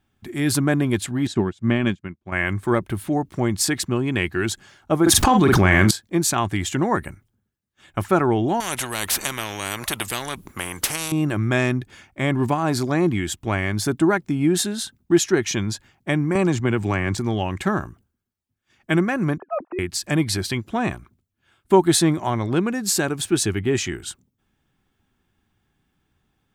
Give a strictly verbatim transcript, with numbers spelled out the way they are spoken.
is amending its resource management plan for up to four point six million acres of its public lands in southeastern Oregon. A federal law directs M L M to develop, maintain, amend, and revise land use plans that direct the uses, restrictions, and management of lands in the long term. An amendment updates an existing plan, focusing on a limited set of specific issues.